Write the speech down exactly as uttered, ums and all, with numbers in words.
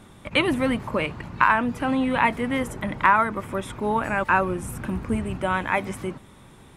It was really quick. I'm telling you, I did this an hour before school and I, I was completely done. I just did